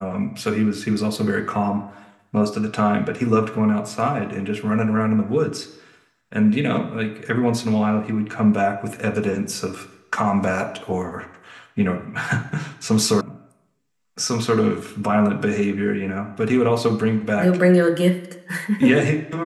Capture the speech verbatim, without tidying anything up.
Um, so he was he was also very calm most of the time, but he loved going outside and just running around in the woods. And you know, like every once in a while, he would come back with evidence of combat or you know some sort some sort of violent behavior. You know, but he would also bring He'll back bring you a gift. yeah, he would